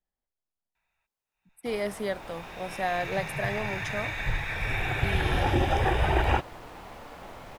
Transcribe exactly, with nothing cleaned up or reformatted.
Sí, es cierto. O sea, la extraño mucho y